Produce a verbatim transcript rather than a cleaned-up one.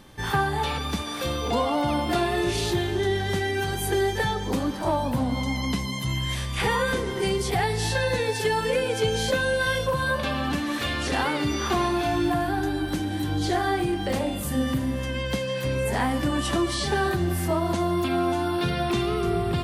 再度重相逢。